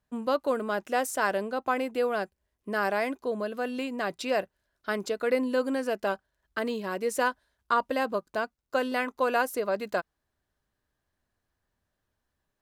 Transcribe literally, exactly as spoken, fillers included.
कुंभकोणमांतल्या सारंगपाणी देवळांत नारायण कोमलवल्ली नाचियार हांचे कडेन लग्न जाता आनी ह्या दिसा आपल्या भक्तांक कल्याण कोला सेवा दिता.